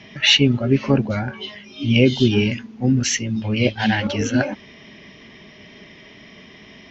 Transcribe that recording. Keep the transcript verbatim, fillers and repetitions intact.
Nshingwabikorwa yeguye umusimbuye arangiza